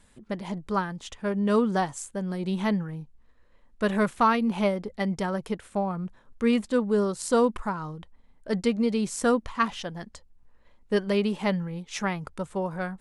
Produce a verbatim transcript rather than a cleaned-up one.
but had blanched her no less than Lady Henry. But her fine head and delicate form breathed a will so proud, a dignity so passionate, that Lady Henry shrank before her